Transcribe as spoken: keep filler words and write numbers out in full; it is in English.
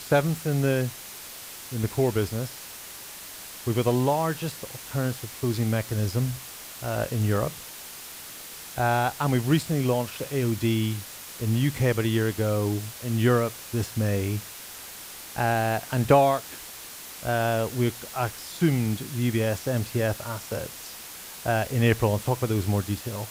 seventh in the in the core business. We've got the largest alternative closing mechanism uh, in Europe. Uh, and we've recently launched A O D in the U K about a year ago, in Europe this May. Uh, and Dark, uh, we assumed the U B S M T F assets uh, in April. I'll talk about those in more detail.